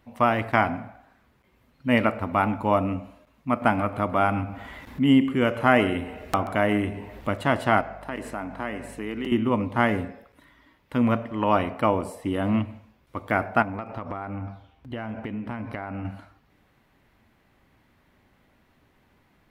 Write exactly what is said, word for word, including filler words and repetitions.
ฝ่ายค้านในรัฐบาลก่อนมาตั้งรัฐบาลมีเพื่อไทยก้าวไกลประชาชาติไทยสร้างไทยเสรีร่วมไทยทั้งหมดหนึ่งร้อยเก้าเสียงประกาศตั้งรัฐบาลอย่างเป็นทางการ